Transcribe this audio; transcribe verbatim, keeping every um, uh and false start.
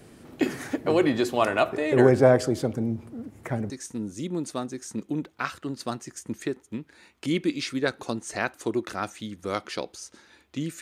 What, do you just want an update? It or? was actually something kind of... siebenundzwanzigsten und achtundzwanzigsten vierten gebe ich wieder Konzertfotografie-Workshops. Die